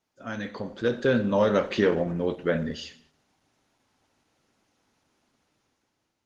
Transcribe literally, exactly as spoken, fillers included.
eine komplette Neulackierung notwendig.